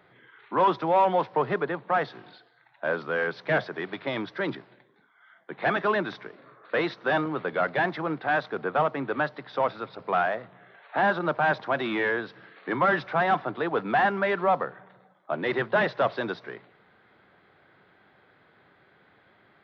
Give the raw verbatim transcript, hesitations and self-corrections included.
rose to almost prohibitive prices as their scarcity became stringent. The chemical industry, faced then with the gargantuan task of developing domestic sources of supply, has in the past twenty years emerged triumphantly with man-made rubber, a native dyestuffs industry,